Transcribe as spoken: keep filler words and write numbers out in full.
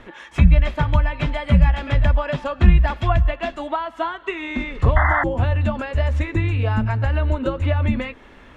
Si tienes amor, alguien ya llegará en mente, por eso grita fuerte que tú vas a ti. Como mujer yo me decidí a cantarle al mundo que a mí me...